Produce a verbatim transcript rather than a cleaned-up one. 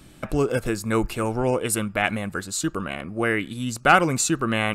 example of his no-kill rule is in Batman versus Superman, where he's battling Superman